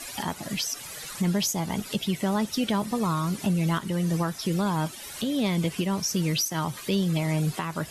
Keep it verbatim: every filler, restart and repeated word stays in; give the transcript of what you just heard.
others. Number seven, if you feel like you don't belong and you're not doing the work you love, and if you don't see yourself being there in five or